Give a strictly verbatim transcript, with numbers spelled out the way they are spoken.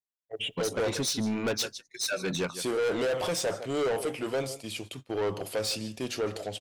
Je suis Moi, c'est pas quelque d'accord. chose qui m'attire plus que ça, à vrai dire. C'est vrai, mais après ça peut, en fait le van c'était surtout pour, euh, pour faciliter, tu vois, le transport.